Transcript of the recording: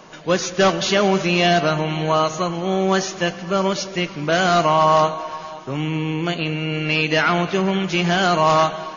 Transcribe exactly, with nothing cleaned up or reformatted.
واستغشوا ثيابهم وأصروا واستكبروا استكبارا ثم إني دعوتهم جهارا